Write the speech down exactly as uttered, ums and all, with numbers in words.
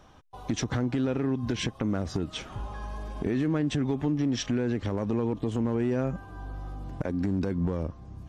কিছু খাঙ্কিলারের উদ্দেশ্যে একটা মেসেজ। এই যে মানুষের গোপন জিনিস লইয়া যে খেলাধুলা করতেছো না ভাইয়া, একদিন দেখবা